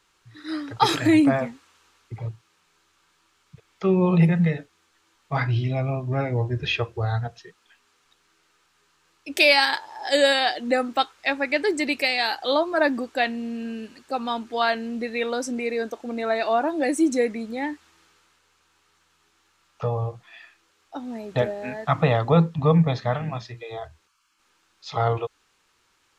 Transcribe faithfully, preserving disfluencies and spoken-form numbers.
Tapi oh ternyata gitu, betul ya kan, kayak wah gila loh, gue waktu itu shock banget sih. Kayak uh, dampak efeknya tuh jadi kayak lo meragukan kemampuan diri lo sendiri untuk menilai orang gak sih jadinya? Tuh. Oh my Dan god. apa ya, gue gue sampai sekarang masih kayak selalu